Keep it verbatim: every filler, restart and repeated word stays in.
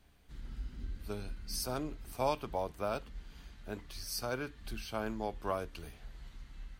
The sun thought about that and decided to shine more brightly.